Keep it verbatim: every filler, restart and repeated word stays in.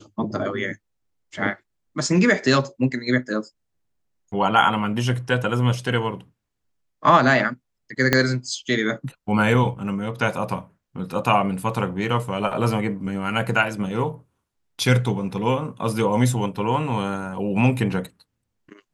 افضل قوي يعني. مش عارف، بس نجيب احتياطي، ممكن نجيب احتياطي. هو لا، انا ما عنديش جاكيتات، لازم اشتري برضه. اه لا يا عم، انت كده كده لازم تشتري ده. ومايو، انا المايو بتاعي اتقطع، اتقطع من فتره كبيره، فلا لازم اجيب مايو. انا كده عايز مايو، تيشيرت وبنطلون، قصدي قميص وبنطلون و... وممكن جاكيت.